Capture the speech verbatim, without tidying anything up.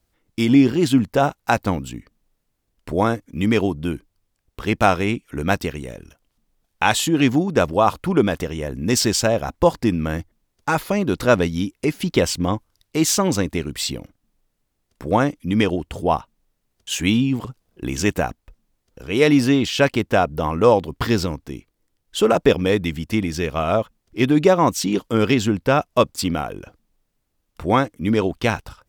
et les résultats attendus. Point numéro deux. Préparer le matériel. Assurez-vous d'avoir tout le matériel nécessaire à portée de main afin de travailler efficacement et sans interruption. Point numéro trois. Suivre les étapes. Réalisez chaque étape dans l'ordre présenté. Cela permet d'éviter les erreurs et de garantir un résultat optimal. Point numéro quatre.